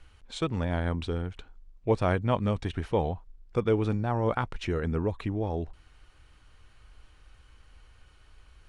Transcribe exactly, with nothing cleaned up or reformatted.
Suddenly I observed, what I had not noticed before, that there was a narrow aperture in the rocky wall.